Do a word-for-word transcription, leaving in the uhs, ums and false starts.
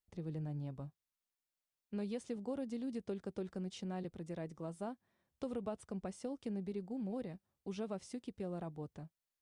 посматривали на небо. Но если в городе люди только-только начинали продирать глаза, то в рыбацком поселке на берегу моря уже вовсю кипела работа.